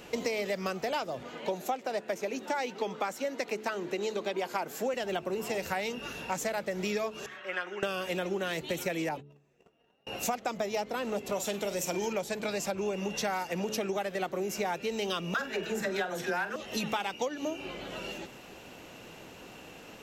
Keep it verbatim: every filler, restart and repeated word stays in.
Desmantelado, con falta de especialistas y con pacientes que están teniendo que viajar fuera de la provincia de Jaén a ser atendidos en alguna, en alguna especialidad. Faltan pediatras en nuestros centros de salud. Los centros de salud en, mucha, en muchos lugares de la provincia atienden a más de quince días a los ciudadanos y para colmo